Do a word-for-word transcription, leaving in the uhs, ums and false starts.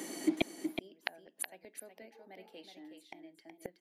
of psychotropic medications and intensive